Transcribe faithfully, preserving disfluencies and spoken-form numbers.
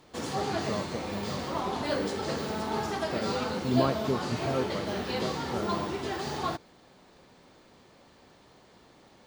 You might feel compelled by that.